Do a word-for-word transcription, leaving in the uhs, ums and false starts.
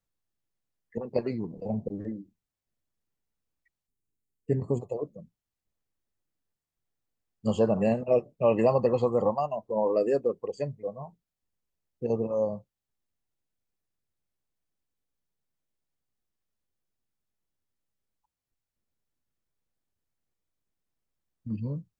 Gran película, gran película. ¿Qué más cosas te gustan? No sé, también nos nos olvidamos de cosas de romanos, como Gladiator, por ejemplo, ¿no? ¿Qué otro? Ujú.